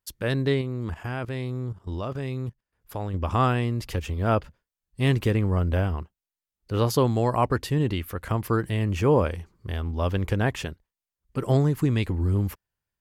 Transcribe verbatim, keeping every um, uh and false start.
spending, having, loving, falling behind, catching up, and getting run down. There's also more opportunity for comfort and joy and love and connection, but only if we make room for